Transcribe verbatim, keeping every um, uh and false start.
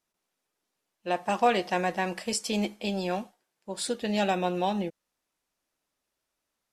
La parole est à Madame Christine Hennion, pour soutenir l'amendement numéro